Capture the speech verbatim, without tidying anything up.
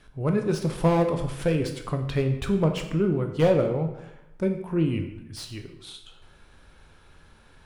When it is the fault of a face to contain too much blue and yellow, then green is used.